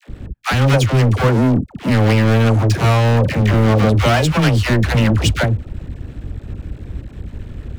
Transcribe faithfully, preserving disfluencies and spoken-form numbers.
I know that's really important, you know, when you're in a hotel and doing all this, but I just want to hear kind of your perspective